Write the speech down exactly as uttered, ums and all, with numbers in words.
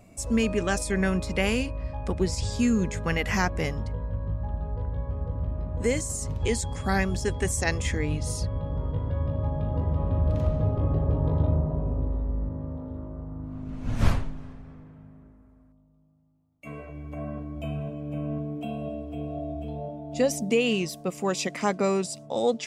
It's maybe lesser known today, but was huge when it happened. This is Crimes of the Centuries. Just days before Chicago's ultra